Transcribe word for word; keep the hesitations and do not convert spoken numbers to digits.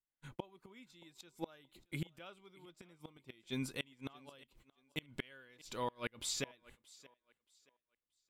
But with Koichi, it's just like he does with what's in his limitations, and he's not like embarrassed or like upset